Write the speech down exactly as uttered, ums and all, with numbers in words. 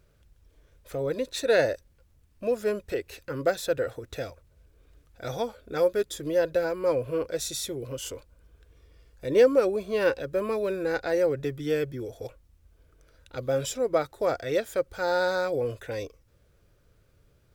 Fa w'ani kyerɛ Movenpick Ambassador Hotel. Ɛhɔ na wobɛtumi ada ma wo ho asisi wo ho so. Nneɛma a wohia ɛbɛma wo nna ayɛ wo da biara bi wɔ hɔ. Abansoro baako a ɛyɛ fɛ paa wɔ nkran.